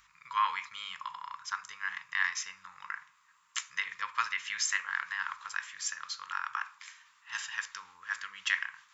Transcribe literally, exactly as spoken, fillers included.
go out with me or something, right, then I say no, right, they, of course they feel sad, right, then of course I feel sad also lah, but have have to have to reject lah.